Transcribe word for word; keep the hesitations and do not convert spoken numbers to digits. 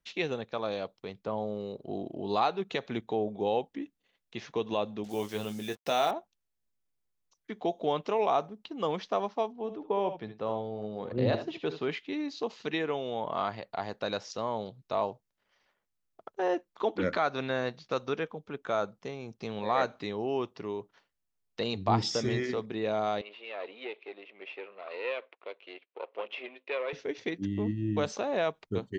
esquerda naquela época. Então, o, o lado que aplicou o golpe, que ficou do lado do governo militar, ficou contra o lado que não estava a favor do golpe. Então, Uhum. essas pessoas que sofreram a, re- a retaliação e tal. É É. complicado, né? Ditadura é complicado. Tem, tem um lado, tem outro. Tem parte também Você. sobre a engenharia que eles mexeram na época, que tipo, a ponte Rio-Niterói foi feita com com essa Isso. época.